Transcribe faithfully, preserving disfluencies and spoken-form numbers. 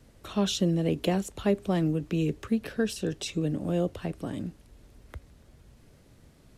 cautioned that a gas pipeline would be a precursor to an oil pipeline.